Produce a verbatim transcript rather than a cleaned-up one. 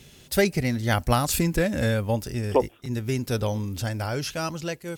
twee keer in het jaar plaatsvindt. Hè? Uh, want uh, in de winter dan zijn de huiskamers lekker